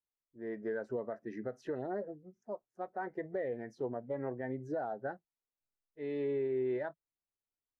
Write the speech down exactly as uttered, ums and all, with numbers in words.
de, della sua partecipazione, eh, fatta anche bene, insomma, ben organizzata. E